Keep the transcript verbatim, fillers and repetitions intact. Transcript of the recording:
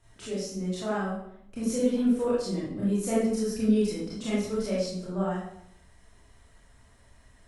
Interest in their trial considered him fortunate when his sentence was commuted to transportation for life.